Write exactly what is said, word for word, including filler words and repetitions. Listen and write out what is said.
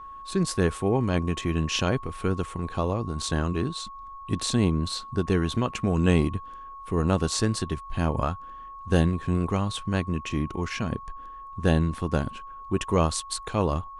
Since therefore magnitude and shape are further from colour than sound is, it seems that there is much more need for another sensitive power than can grasp magnitude or shape, than for that which grasps colour